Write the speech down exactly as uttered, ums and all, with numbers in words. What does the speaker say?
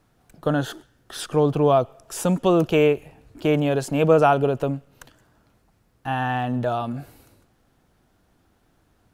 going to scroll through a simple k, k nearest neighbors algorithm, and um,